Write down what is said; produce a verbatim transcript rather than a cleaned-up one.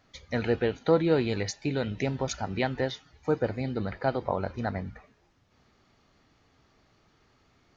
El repertorio y el estilo en tiempos cambiantes fue perdiendo mercado paulatinamente.